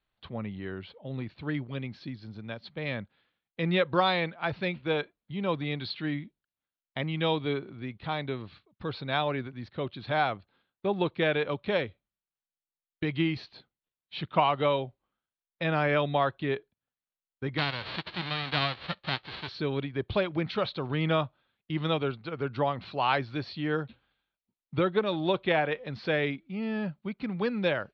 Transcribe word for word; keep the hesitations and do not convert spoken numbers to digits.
twenty years, only three winning seasons in that span. And yet, Brian, I think that you know the industry and you know the, the kind of personality that these coaches have. They'll look at it, okay, Big East, Chicago, N I L market. They got a sixty million dollars practice facility. They play at Wintrust Arena, even though they're, they're drawing flies this year. They're going to look at it and say, yeah, we can win there.